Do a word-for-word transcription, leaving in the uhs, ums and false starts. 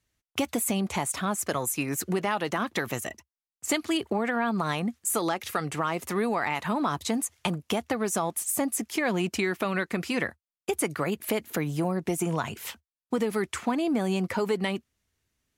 Get the same test hospitals use without a doctor visit. Simply order online, select from drive-through or at-home options, and get the results sent securely to your phone or computer. It's a great fit for your busy life. With over twenty million COVID nineteen...